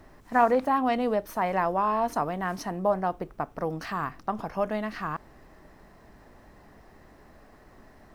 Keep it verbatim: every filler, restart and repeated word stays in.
เราได้แจ้งไว้ในเว็บไซต์แล้วว่าสระว่ายน้ำชั้นบนเราปิดปรับปรุงค่ะต้องขอโทษด้วยนะคะ